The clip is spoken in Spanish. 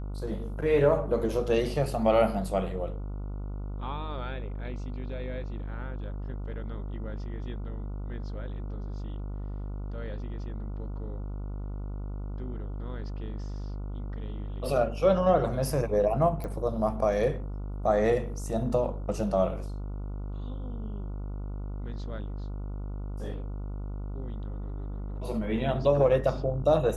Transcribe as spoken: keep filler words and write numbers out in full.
Sí, pero lo que yo te dije son valores mensuales igual. Ah, vale, ahí sí yo ya iba a decir, ah, ya, pero no, igual sigue siendo mensual, entonces sí, todavía sigue siendo un poco duro, ¿no? Es que es increíble. O sea, yo en uno de los meses de verano, que fue cuando más pagué, pagué ciento ochenta dólares. ¡Oh! Mensuales. Sí. Uy, no, no, no, no, no, O sea, me es vinieron dos boletas demasiado. juntas de